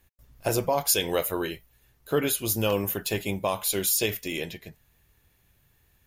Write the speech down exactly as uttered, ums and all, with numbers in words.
As a boxing referee, Curtis was known for taking boxers' safety into consideration.